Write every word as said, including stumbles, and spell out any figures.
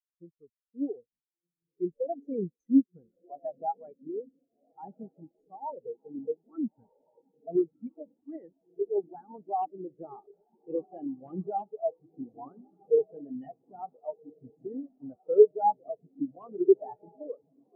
pincer pool. Instead of saying two printers, like I've got right here, I can consolidate them into one printer. And when people print, it will round robin the job. It'll send one job to L P P one, it'll send the next job to L P P two, and the third job to L P P one, it'll go back and forth.